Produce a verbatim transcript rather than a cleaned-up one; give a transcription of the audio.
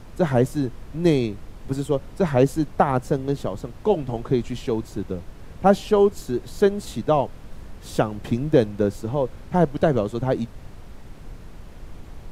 这还是内，不是说这还是大乘跟小乘共同可以去修持的。他修持升起到想平等的时候，他还不代表说他一